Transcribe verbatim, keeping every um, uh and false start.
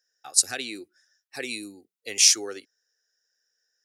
So how do you how do you ensure that